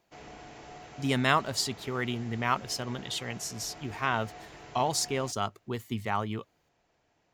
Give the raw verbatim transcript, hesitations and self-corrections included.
the amount of security and the amount of settlement assurances you have all scales up with the value